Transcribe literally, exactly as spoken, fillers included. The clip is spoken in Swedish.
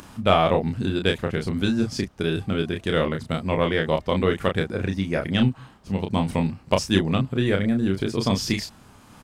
därom i det kvarter som vi sitter i när vi dricker öl längs med Norra Legatan. Då är kvarteret Regeringen som har fått namn från Bastionen. Regeringen givetvis. Och sen sist